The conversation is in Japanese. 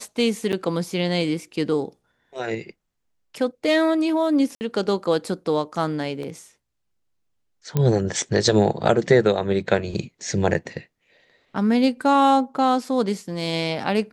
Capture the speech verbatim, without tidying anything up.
ステイするかもしれないですけど、はい。拠点を日本にするかどうかはちょっとわかんないです。そうなんですね。じゃあもう、ある程度アメリカに住まれて。アメリカか、そうですね。あれ、